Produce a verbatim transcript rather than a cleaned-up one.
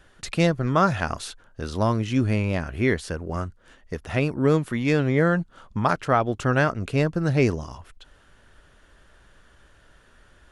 "To camp in my house, as long as you hang out here," said one. "If there ain't room for you and yourn, my tribe will turn out and camp in the hayloft."